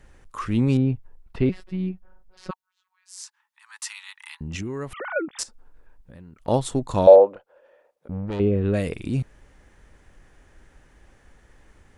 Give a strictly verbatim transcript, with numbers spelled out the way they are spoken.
creamy, tasty, sour Swiss, imitated in Jura, France, and also called Bailet.